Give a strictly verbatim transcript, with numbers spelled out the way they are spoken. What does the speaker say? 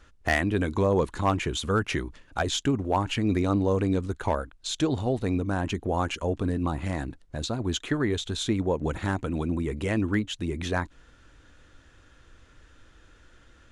and in a glow of conscious virtue, I stood watching the unloading of the cart, still holding the magic watch open in my hand, as I was curious to see what would happen when we again reached the exact